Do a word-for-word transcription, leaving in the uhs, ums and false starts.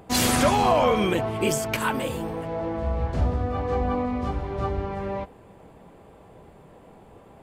Storm is coming.